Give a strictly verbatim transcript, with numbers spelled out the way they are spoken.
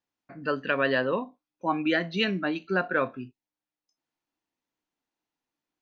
del treballador quan viatgi en vehicle propi.